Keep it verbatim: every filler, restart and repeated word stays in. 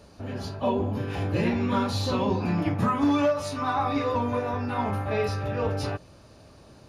It's old in my soul, and your brutal smile, your well-known face, your